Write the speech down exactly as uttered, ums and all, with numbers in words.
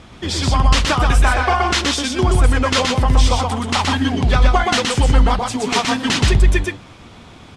She want to talk this time, she knows me no come from short with avenue. Girl, wind up, show me what you have in you. Tick tick tick tick.